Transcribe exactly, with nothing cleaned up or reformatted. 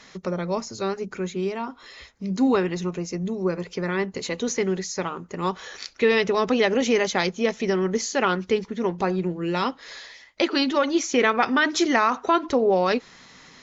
Padragosta, sono andata in crociera, due me ne sono prese, due, perché veramente, cioè tu stai in un ristorante, no? Che ovviamente quando paghi la crociera, cioè, ti affidano un ristorante in cui tu non paghi nulla e quindi tu ogni sera va- mangi là quanto vuoi,